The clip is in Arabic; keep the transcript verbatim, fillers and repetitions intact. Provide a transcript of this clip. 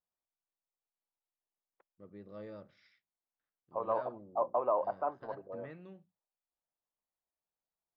ما بيتغيرش. او لو ولو او, أو لو قسمته ما قلبت بيتغيرش. منه